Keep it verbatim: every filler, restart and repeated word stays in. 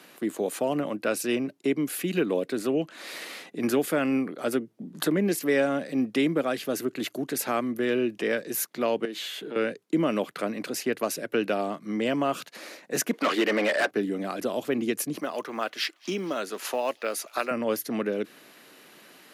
wie vor vorne und das sehen eben viele Leute so. Insofern, also zumindest wer in dem Bereich was wirklich Gutes haben will, der ist, glaube ich, immer noch daran interessiert, was Apple da mehr macht. Es gibt noch jede Menge Apple-Jünger, also auch wenn die jetzt nicht mehr automatisch immer sofort das allerneueste Modell